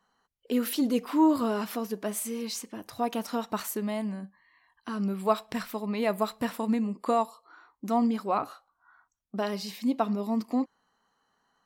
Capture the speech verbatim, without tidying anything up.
Et au fil des cours, à force de passer, je sais pas, trois à quatre heures par semaine à me voir performer, à voir performer mon corps dans le miroir, bah j'ai fini par me rendre compte